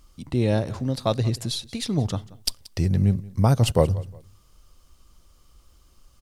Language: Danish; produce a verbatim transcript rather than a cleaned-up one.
Det er et hundrede og tredive hestes dieselmotor. Det er nemlig meget godt spottet.